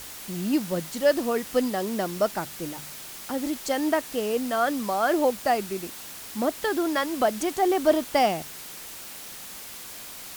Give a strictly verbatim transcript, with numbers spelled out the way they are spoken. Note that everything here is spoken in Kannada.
ಈ ವಜ್ರದ್ ಹೊಳಪನ್ ನಂಗ್ ನಂಬಕ್ ಆಗ್ತಿಲ್ಲ. ಅದ್ರ ಚಂದಕ್ಕೆ ನಾನ್ ಮಾರ್ ಹೋಗ್ತಾ ಇದ್ದೀನಿ, ಮತ್ತದು ನನ್ ಬಜೆಟಲ್ಲೇ ಬರುತ್ತೆ.